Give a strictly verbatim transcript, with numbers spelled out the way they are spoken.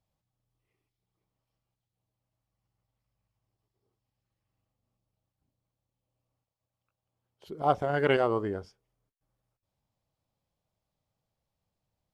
Ah, se han agregado días.